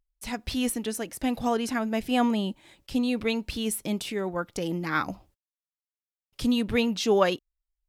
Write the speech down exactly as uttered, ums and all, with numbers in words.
to have peace and just like spend quality time with my family. Can you bring peace into your workday now? Can you bring joy